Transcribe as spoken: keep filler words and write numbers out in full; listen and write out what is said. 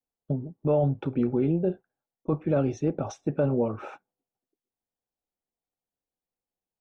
sont Born to be Wild, popularisé par Steppenwolf.